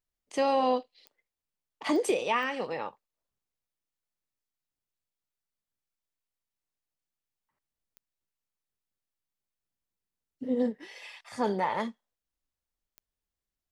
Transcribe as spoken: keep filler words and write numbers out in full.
就很解压，有没有？很难。